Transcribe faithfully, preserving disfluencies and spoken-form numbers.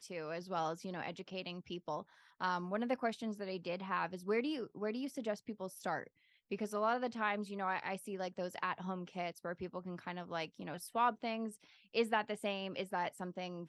too, as well as, you know, educating people. Um, one of the questions that I did have is where do you, where do you suggest people start? Because a lot of the times, you know, I, I see like those at-home kits where people can kind of like, you know, swab things. Is that the same? Is that something